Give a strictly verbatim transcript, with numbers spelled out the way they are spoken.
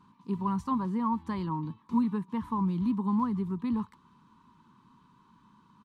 est pour l'instant basée en Thaïlande, où ils peuvent performer librement et développer leur